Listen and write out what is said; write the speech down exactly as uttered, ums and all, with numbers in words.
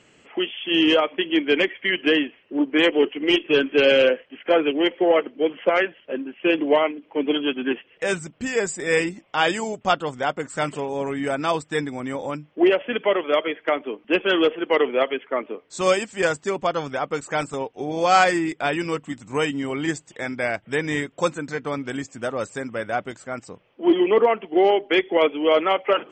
which uh, I think in the next few days we'll be able to meet and uh, discuss the way forward, both sides, and send one consolidated list. As P S A, are you part of the Apex Council or you are now standing on your own? We are still part of the Apex Council. Definitely we are still part of the Apex Council. So if you are still part of the Apex Council, why are you not withdrawing your list and uh, then uh, concentrate on the list that was sent by the Apex Council? We do not want to go backwards. We are now trying to